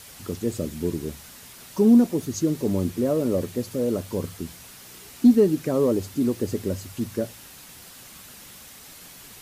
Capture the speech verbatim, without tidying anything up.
de Salzburgo, con una posición como empleado en la orquesta de la corte y dedicado al estilo que se clasifica